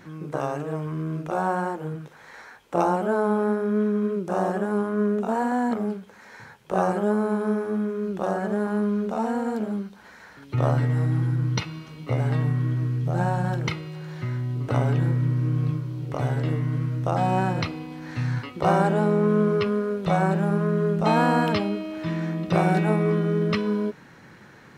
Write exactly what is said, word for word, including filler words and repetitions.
Ba-dum, ba-dum, ba-dum, ba-dum, ba-dum, ba-dum, ba-dum, ba-dum, ba-dum, ba-dum, ba-dum, ba-dum, ba-dum, ba-dum, ba-dum, ba-dum, ba-dum, ba-dum.